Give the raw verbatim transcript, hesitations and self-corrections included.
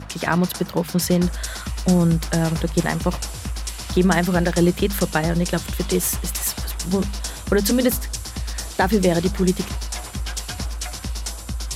wirklich armutsbetroffen sind. Und äh, da geht einfach, gehen wir einfach an der Realität vorbei. Und ich glaube, für das ist das, oder zumindest dafür wäre die Politik